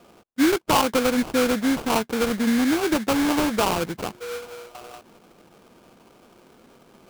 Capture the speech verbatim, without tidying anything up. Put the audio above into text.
Büyük dalgaların söylediği şarkıları dinlemeye de bayılır galiba.